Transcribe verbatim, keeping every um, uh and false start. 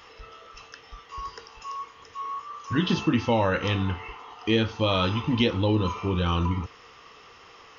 Reaches pretty far, and if uh, you can get low enough cooldown, you can